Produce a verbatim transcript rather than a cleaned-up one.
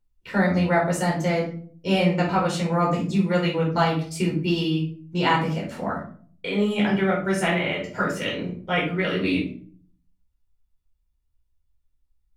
currently represented in the publishing world that you really would like to be the advocate for? Any underrepresented person, like really we